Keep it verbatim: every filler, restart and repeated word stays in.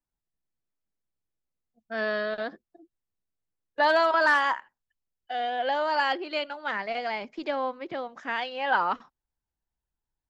เออแล้วแล้วเวลาเออแล้วเวลาที่เรียกน้องหมาเรียกอะไรพี่โดมพี่โดมคะอย่างเงี้ยเหรอ